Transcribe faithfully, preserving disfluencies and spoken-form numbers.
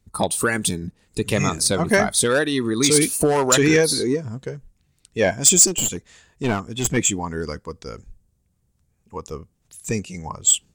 called Frampton that came Man, out in seventy-five. Okay. So already released so he, four records. So he has, yeah, okay. Yeah, it's just interesting. You know, it just makes you wonder, like, what the what the thinking was.